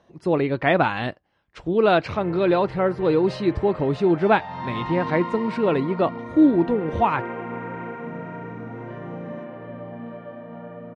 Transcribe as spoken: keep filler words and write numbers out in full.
做了一个改版，除了唱歌、聊天、做游戏、脱口秀之外，每天还增设了一个互动话题。